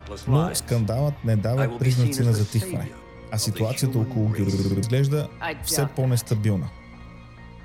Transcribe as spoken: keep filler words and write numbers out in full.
Но скандалът не дава признаци на затихване, а ситуацията около Гюргюр изглежда все по-нестабилна.